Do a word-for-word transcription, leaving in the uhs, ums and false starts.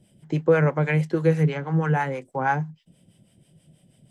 tipo de ropa crees tú que sería como la adecuada?